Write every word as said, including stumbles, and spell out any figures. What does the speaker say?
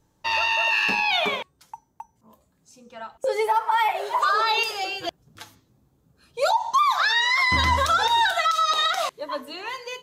新キャラ。辻さん前。ああ、いいね、いいね。やったー。やっぱ自分で